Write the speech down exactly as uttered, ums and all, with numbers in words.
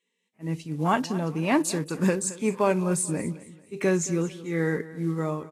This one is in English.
And if you want to know the answer to this, keep on listening, because you'll hear you wrote